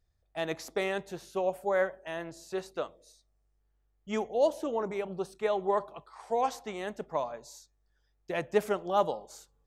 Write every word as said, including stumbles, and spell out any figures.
and expand to software and systems. You also want to be able to scale work across the enterprise at different levels.